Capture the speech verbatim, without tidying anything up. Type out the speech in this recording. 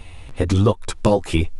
It looked bulky,